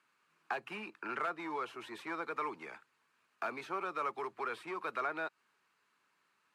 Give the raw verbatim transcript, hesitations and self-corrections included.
Aquí, Ràdio Associació de Catalunya, emissora de la Corporació Catalana